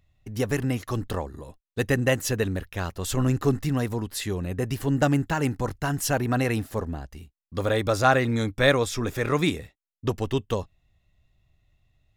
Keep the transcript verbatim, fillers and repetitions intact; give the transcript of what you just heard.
e di averne il controllo. Le tendenze del mercato sono in continua evoluzione ed è di fondamentale importanza rimanere informati. Dovrei basare il mio impero sulle ferrovie. Dopotutto,